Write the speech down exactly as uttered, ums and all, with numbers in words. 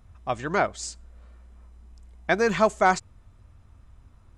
of your mouse. And then how fast